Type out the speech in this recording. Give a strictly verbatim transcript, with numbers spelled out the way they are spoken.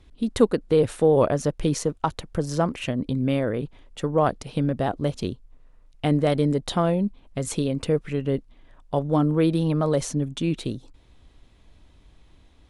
He took it therefore as a piece of utter presumption in Mary to write to him about Letty, and that in the tone, as he interpreted it, of one reading him a lesson of duty.